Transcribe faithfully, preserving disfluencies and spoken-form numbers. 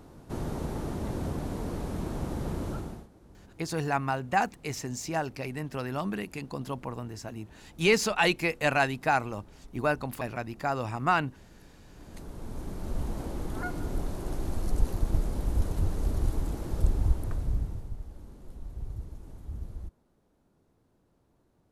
Eso es la maldad esencial que hay dentro del hombre que encontró por dónde salir. Y eso hay que erradicarlo, igual como fue erradicado Hamán.